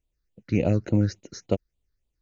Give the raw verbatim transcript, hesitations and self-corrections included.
The alchemist stopped.